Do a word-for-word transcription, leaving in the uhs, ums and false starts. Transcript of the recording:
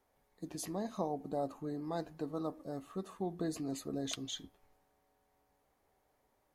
It is my hope that we might develop a fruitful business relationship.